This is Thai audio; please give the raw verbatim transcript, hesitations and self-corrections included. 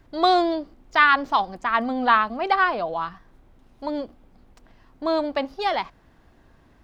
มึงจานสองจานมึงล้างไม่ได้เหรอวะมึงมือมึงเป็นเหี้ยแหละ